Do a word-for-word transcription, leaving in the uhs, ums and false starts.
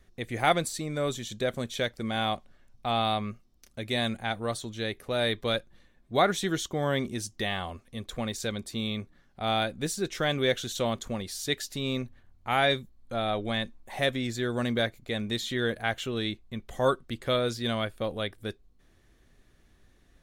If you haven't seen those, you should definitely check them out. Um, again, at Russell J. Clay. But wide receiver scoring is down in twenty seventeen. Uh, this is a trend we actually saw in twenty sixteen. I uh, went heavy zero running back again this year, actually in part because, you know, I felt like the